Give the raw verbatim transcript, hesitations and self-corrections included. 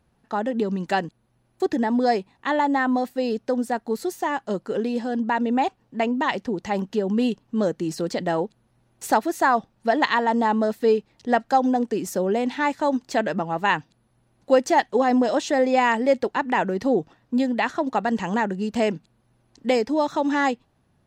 có được điều mình cần. Phút thứ năm mươi, Alana Murphy tung ra cú sút xa ở cự ly hơn ba mươi mét, đánh bại thủ thành Kiều My mở tỷ số trận đấu. sáu phút sau, vẫn là Alana Murphy lập công nâng tỷ số lên hai không cho đội bóng áo vàng. Cuối trận, u hai mươi Australia liên tục áp đảo đối thủ nhưng đã không có bàn thắng nào được ghi thêm. Để thua không hai,